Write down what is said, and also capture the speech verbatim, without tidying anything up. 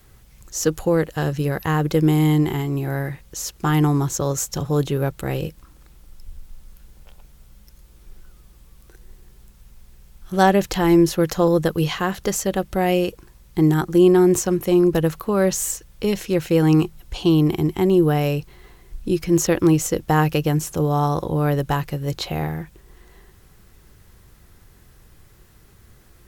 support of your abdomen and your spinal muscles to hold you upright. A lot of times we're told that we have to sit upright and not lean on something, but of course, if you're feeling pain in any way, you can certainly sit back against the wall or the back of the chair.